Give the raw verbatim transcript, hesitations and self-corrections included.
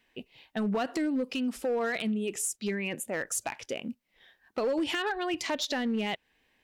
and what they're looking for and the experience they're expecting. But what we haven't really touched on yet